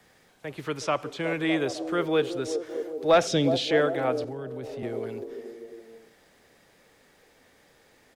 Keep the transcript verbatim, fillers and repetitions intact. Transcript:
Thank you for this opportunity, this privilege, this blessing to share God's word with you. And